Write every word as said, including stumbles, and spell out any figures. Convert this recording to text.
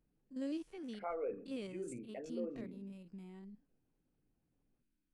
Louis Philippe Karen, is Julie, eighteen thirty made man.